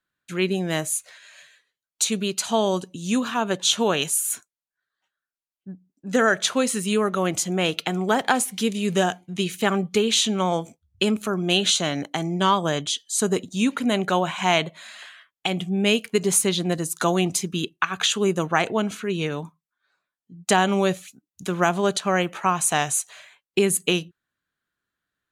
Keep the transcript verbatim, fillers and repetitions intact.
reading this, to be told you have a choice. There are choices you are going to make, and let us give you the, the foundational information and knowledge so that you can then go ahead and make the decision that is going to be actually the right one for you, done with the revelatory process, is a